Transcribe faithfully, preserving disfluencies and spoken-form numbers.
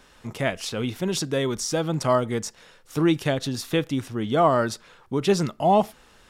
catch. So he finished the day with seven targets, three catches, fifty-three yards, which isn't awful